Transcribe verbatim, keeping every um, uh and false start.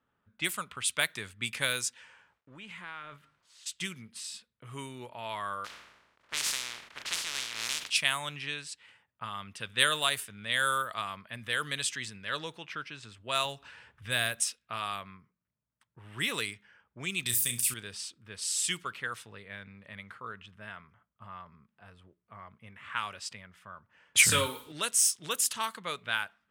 different perspective because we have students who are challenges um, to their life and their um, and their ministries in their local churches as well that um, really we need to think through this this super carefully and and encourage them um, as um, in how to stand firm. Sure. So let's let's talk about that